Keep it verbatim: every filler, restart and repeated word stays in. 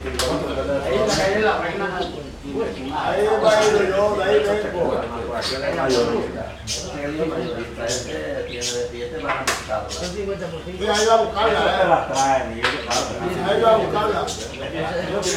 Ahí la calle la reina. Ahí va a ir yo, de ahí vengo. La corporación es mayorista. Este tiene siete más afectado. Ahí va a buscarla. Ahí va a buscarla.